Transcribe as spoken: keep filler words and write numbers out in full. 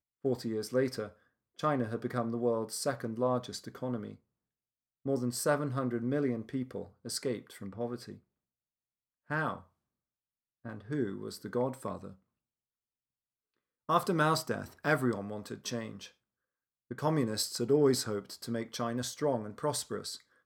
Forty years later, China had become the world's second largest economy. More than seven hundred million people escaped from poverty. How? And who was the godfather? After Mao's death, everyone wanted change. The communists had always hoped to make China strong and prosperous,